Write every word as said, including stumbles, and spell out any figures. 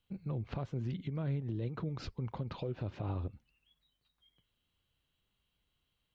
umfassen sie immerhin Lenkungs- und Kontrollverfahren.